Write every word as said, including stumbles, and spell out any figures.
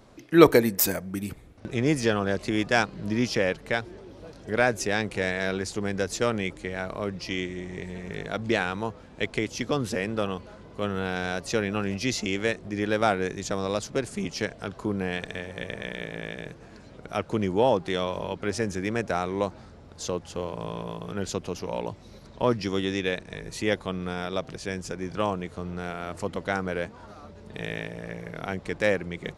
localizzabili. Iniziano le attività di ricerca grazie anche alle strumentazioni che oggi abbiamo e che ci consentono con azioni non incisive di rilevare, diciamo, dalla superficie alcune, eh, alcuni vuoti o presenze di metallo sotto, nel sottosuolo. Oggi, voglio dire, eh, sia con la presenza di droni, con eh, fotocamere eh, anche termiche,